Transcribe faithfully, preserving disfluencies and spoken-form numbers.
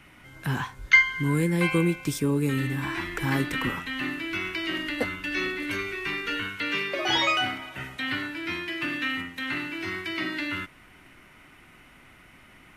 あ、燃えないゴミって表現いいな。書いとこう。